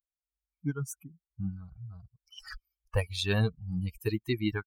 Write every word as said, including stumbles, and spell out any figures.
výrozky. No, no. Takže některé ty výroky